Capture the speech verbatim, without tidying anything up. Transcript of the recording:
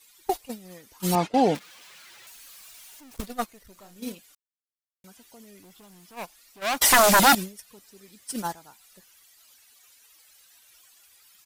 폭행을 당하고 고등학교 교감이 사건을 요구하면서 여학생들은 미니스커트를 입지 말아라.